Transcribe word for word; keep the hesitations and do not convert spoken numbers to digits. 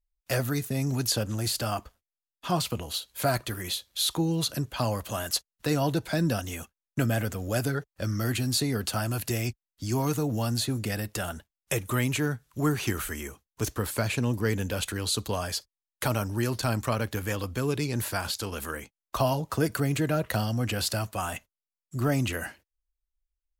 everything would suddenly stop. Hospitals, factories, schools, and power plants, they all depend on you. No matter the weather, emergency, or time of day, you're the ones who get it done. At Grainger, we're here for you with professional-grade industrial supplies. Count on real-time product availability and fast delivery. Call, click Grainger dot com, or just stop by. Grainger,